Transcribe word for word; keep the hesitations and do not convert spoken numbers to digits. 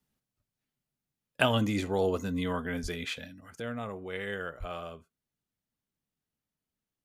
L and D's role within the organization, or if they're not aware of